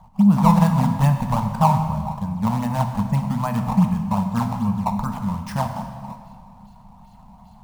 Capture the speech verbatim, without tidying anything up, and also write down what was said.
He was evidently bent upon conquest and knowing enough to think he might achieve it by virtue of his personal attraction.